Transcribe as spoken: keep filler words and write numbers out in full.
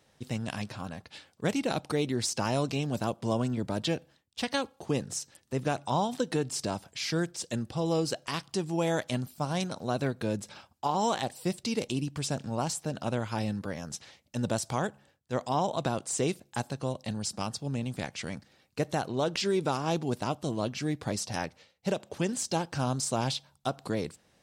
Anything iconic. Ready to upgrade your style game without blowing your budget? Check out Quince. They've got all the good stuff, shirts and polos, activewear, and fine leather goods, all at fifty to eighty percent less than other high-end brands. And the best part? They're all about safe, ethical, and responsible manufacturing. Get that luxury vibe without the luxury price tag. Hit up quince.com slash upgrade.